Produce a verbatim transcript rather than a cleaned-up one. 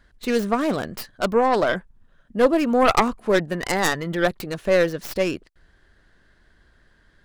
She was violent, a brawler, nobody more awkward than Anne in directing affairs of state.